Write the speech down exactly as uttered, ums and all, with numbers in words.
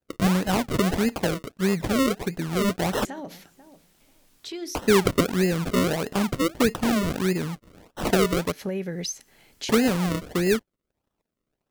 In the Alpine Recall, we agree to the rule by itself. Choose food that we enjoy and people can eating. Flavor the flavors. Choose food.